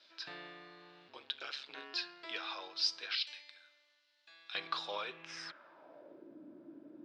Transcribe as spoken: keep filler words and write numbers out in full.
und öffnet ihr Haus der Schnecke. Ein Kreuz